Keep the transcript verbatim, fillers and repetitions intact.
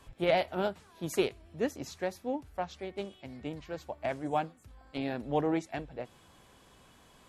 He, uh, he said, this is stressful, frustrating, and dangerous for everyone, uh, motorists and pedestrians.